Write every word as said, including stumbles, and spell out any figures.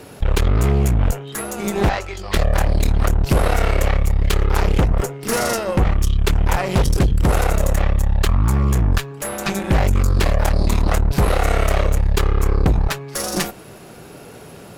He like it, I need my drug. I hit the plug. I hit the club. He like it, I need my drug.